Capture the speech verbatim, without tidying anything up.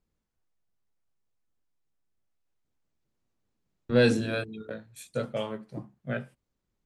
Vas-y, vas-y, ouais, je suis d'accord avec toi. Ouais.